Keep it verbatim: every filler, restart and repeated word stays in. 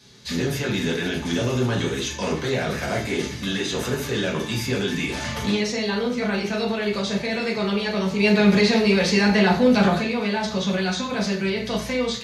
Residencia líder en el cuidado de mayores, Orpea Aljaraque, les ofrece la noticia del día. Y es el anuncio realizado por el consejero de Economía, Conocimiento, Empresa y Universidad de la Junta, Rogelio Velasco, sobre las obras del proyecto C E U S